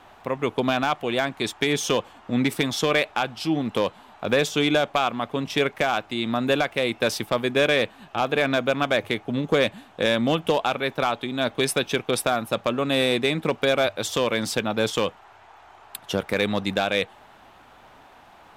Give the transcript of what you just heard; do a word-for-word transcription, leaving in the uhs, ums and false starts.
proprio come a Napoli anche spesso un difensore aggiunto. Adesso il Parma con Cercati, Mandela Keita, si fa vedere Adrian Bernabé che comunque è molto arretrato in questa circostanza, pallone dentro per Sorensen. Adesso cercheremo di dare